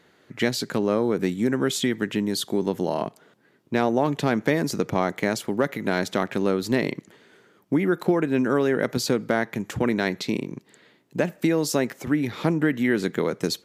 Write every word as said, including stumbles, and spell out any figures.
Jessica Lowe of the University of Virginia School of Law. Now, longtime fans of the podcast will recognize Doctor Lowe's name. We recorded an earlier episode back in twenty nineteen. That feels like three hundred years ago at this